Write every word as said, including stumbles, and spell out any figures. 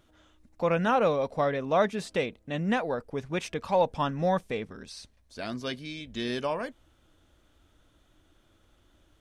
Coronado acquired a large estate and a network with which to call upon more favors. Sounds like he did all right.